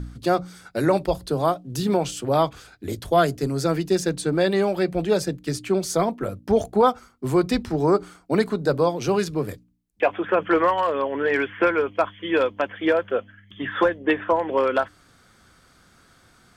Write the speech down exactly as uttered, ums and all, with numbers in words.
l'emportera dimanche soir. Les trois étaient nos invités cette semaine et ont répondu à cette question simple. Pourquoi voter pour eux ? On écoute d'abord Joris Beauvais. Car tout simplement, on est le seul parti patriote qui souhaite défendre la